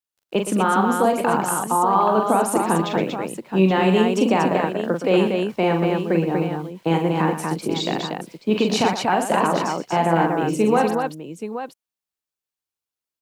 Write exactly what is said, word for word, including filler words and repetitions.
It's moms like us all across the country, uniting together for faith, family, freedom, and the Constitution. You can check us out at our amazing website.